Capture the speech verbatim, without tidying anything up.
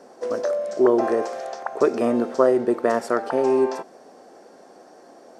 like a little good quick game to play, Big Bass Arcade.